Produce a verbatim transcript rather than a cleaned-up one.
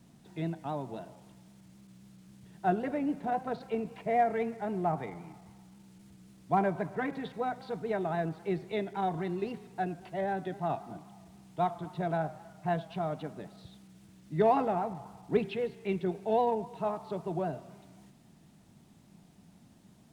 in our world. A living purpose in caring and loving. One of the greatest works of the Alliance is in our relief and care department. Doctor Tiller has charge of this. Your love reaches into all parts of the world.